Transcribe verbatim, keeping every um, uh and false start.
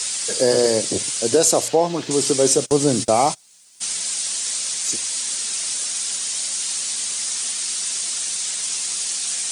é, é dessa forma que você vai se aposentar.